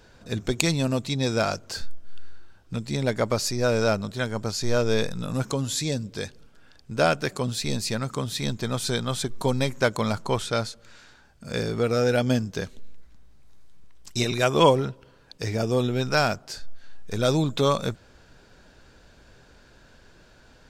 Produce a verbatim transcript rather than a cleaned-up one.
El pequeño no tiene edad, no tiene la capacidad de edad, no tiene la capacidad de, no, no es consciente. Dat es conciencia, no es consciente, no se, no se conecta con las cosas eh, verdaderamente. Y el gadol es gadol bedat. El adulto es